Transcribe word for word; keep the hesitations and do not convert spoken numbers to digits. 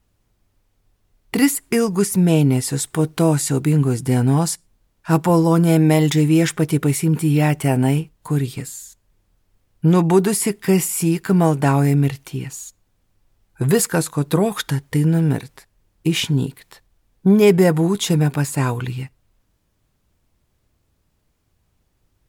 Tris ilgus mėnesius po to siaubingos dienos Apolonija meldžia Viešpatį pasiimti ją tenai, kur jis. Nubudusi kasyk maldauja mirties. Viskas, ko trokšta, tai numirt, išnykt, nebebūt šiame pasaulyje.